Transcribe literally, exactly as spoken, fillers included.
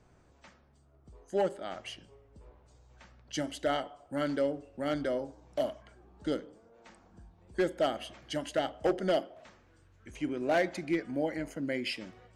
Fourth option, jump stop, rondo, rondo, up. Good. Fifth option, jump stop, open up. If you would like to get more information